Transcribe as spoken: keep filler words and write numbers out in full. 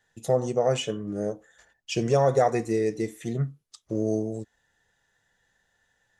Du temps libre, j'aime, heu, j'aime bien regarder des des films ou